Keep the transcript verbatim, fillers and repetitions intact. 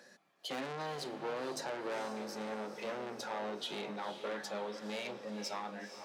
Canada's Royal Tyrrell Museum of Paleontology in Alberta was named in his honour.